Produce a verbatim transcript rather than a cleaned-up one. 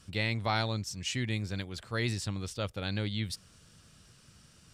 gang violence and shootings, and it was crazy some of the stuff that I know you've